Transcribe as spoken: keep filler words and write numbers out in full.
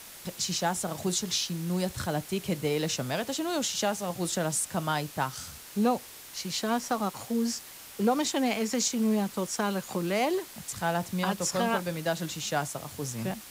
שישה עשר אחוז של שינוי התחלתי כדי לשמר את השינוי, או שישה עשר אחוז של הסכמה איתך? לא, שישה עשר אחוז, לא משנה איזה שינוי את רוצה לחולל. את צריכה להטמיע אותו קודם כל במידה של שישה עשר אחוזים. כן.